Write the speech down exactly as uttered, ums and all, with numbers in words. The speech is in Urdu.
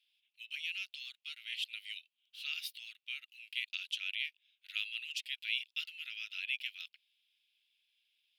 مبینہ طور پر ویشنویوں، خاص طور پر ان کے آچاریہ رامانج کے تئیں عدم رواداری کے واقع